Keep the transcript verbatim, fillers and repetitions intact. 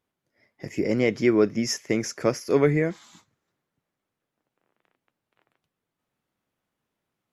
Have you any idea what these things cost over here?